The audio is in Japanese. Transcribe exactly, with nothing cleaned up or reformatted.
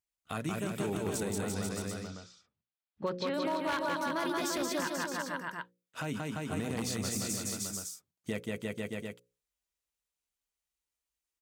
ありがとうございます。ご注文はお決まりでしょうか。はい、はい、お願いします。やきやきやきやきやき。